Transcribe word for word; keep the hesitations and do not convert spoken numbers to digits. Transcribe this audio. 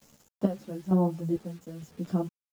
That's when some of the differences become